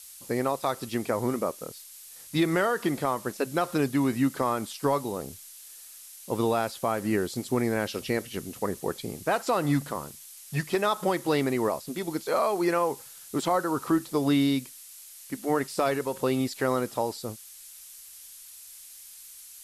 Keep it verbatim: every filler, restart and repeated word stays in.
thing, and I'll talk to Jim Calhoun about this. The American Conference had nothing to do with UConn struggling over the last five years since winning the national championship in twenty fourteen. That's on UConn. You cannot point blame anywhere else. And people could say, oh, you know, it was hard to recruit to the league. People weren't excited about playing East Carolina, Tulsa.